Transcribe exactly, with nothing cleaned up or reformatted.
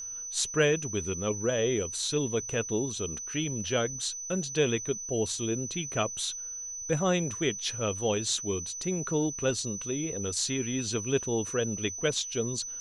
spread with an array of silver kettles and cream jugs and delicate porcelain teacups, behind which her voice would tinkle pleasantly in a series of little friendly questions